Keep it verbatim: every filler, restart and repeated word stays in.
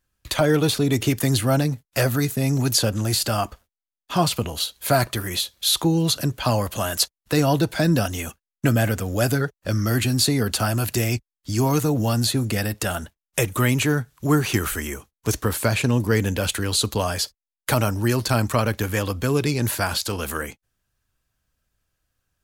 tirelessly to keep things running, everything would suddenly stop. Hospitals, factories, schools, and power plants, they all depend on you. No matter the weather, emergency, or time of day, you're the ones who get it done. At Grainger, we're here for you with professional-grade industrial supplies. Count on real-time product availability and fast delivery.